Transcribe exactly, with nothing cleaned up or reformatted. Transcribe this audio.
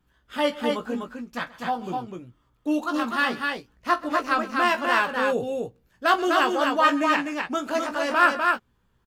ให้กูมาขึ้นมาขึ้นจากห้องมึงกูก็ทำให้ถ้ากูไม่ทำแม่ก็ด่ากูแล้วมึงอ่ะวันวันนึงอ่ะมึงเคยทำอะไรบ้าง